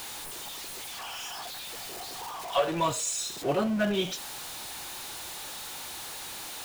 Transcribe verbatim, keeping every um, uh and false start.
あります。オランダに行き